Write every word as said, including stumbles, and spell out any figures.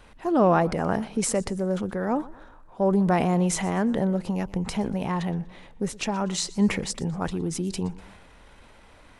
"Hello, Idella," he said to the little girl, holding by Annie's hand and looking up intently at him with childish interest in what he was eating.